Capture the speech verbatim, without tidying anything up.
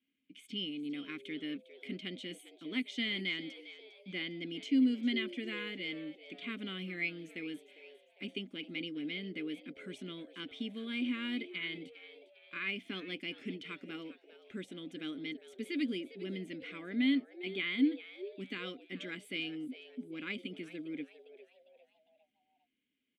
sixteen, you know, after the contentious election and then the Me Too movement after that and the Kavanaugh hearings. There was, I think, like many women, there was a personal upheaval I had, and I felt like I couldn't talk about personal development, specifically women's empowerment, again, without addressing what I think is the root of